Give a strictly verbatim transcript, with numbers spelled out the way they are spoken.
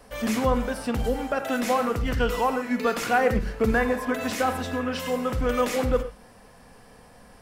die nur ein bisschen rumbetteln wollen und ihre Rolle übertreiben. Bemängelt's wirklich, dass ich nur eine Stunde für eine Runde